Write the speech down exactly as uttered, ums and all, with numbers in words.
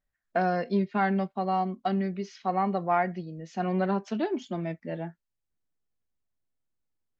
Ee, Inferno falan, Anubis falan da vardı yine. Sen onları hatırlıyor musun, o mapleri?